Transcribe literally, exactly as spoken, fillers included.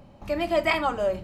แกไม่เคยแจ้งเราเลย